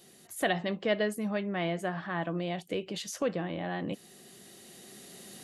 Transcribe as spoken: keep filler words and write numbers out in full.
Szeretném kérdezni, hogy mely ez a három érték, és ez hogyan jelenik?